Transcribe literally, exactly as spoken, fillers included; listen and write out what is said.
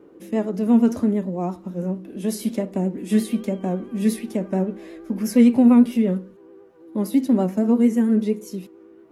Faire devant votre miroir, par exemple, je suis capable, je suis capable, je suis capable. Il faut que vous soyez convaincu. Hein. Ensuite, on va favoriser un objectif.